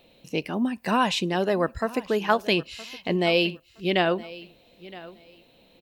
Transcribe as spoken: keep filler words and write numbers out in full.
You think, oh my gosh, you know, they were perfectly healthy and they, you know,